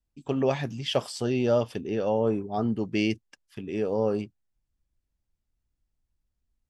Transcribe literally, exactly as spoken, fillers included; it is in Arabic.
كل واحد ليه شخصية في الاي اي وعنده بيت في الاي اي.